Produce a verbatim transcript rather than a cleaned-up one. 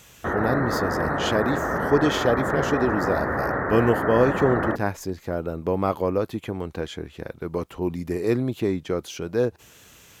خونن میسازن. شریف خودش شریف نشده روز اول. با نخبه هایی که اون تو تحصیل کردن، با مقالاتی که منتشر کرده، با تولید علمی که ایجاد شده،